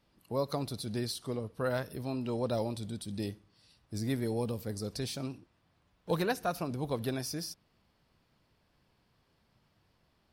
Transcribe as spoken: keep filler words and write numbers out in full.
Welcome to today's School of Prayer, even though what I want to do today is give a word of exhortation. Okay, let's start from the book of Genesis.